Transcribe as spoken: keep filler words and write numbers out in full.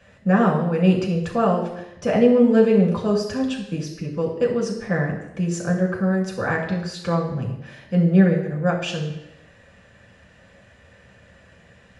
Now, in eighteen twelve, to anyone living in close touch with these people, it was apparent that these undercurrents were acting strongly and nearing an eruption.